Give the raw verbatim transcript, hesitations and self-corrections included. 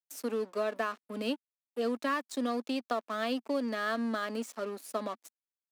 सुरु गर्दा हुने एउटा चुनौती तपाईँको नाम मानिसहरू समक्ष